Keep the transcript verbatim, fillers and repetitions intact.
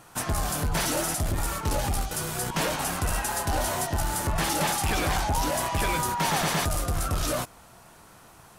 Killer, killer.